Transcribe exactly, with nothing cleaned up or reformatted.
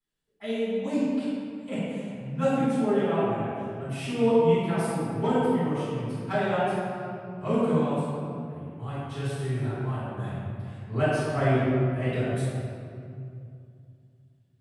A week! Nothing to worry about there. I'm sure Newcastle won't be rushing in to pay that. Oh God, they might just do that, mightn't they? Let's pray they don't.